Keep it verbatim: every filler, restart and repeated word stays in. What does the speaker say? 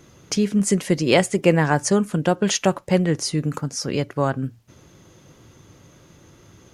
Tiefen sind für die erste Generation von Doppelstock-Pendelzügen konstruiert worden.